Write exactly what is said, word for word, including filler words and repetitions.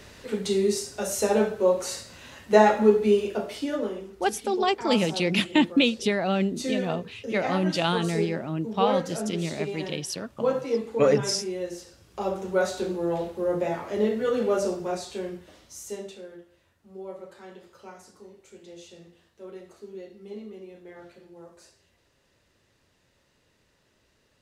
Produce a set of books that would be appealing. What's the likelihood you're going to meet your own, you know, your own John or your own Paul just in your everyday circle? What the important well, ideas of the Western world were about. And it really was a Western-centered, more of a kind of classical tradition, though it included many, many American works.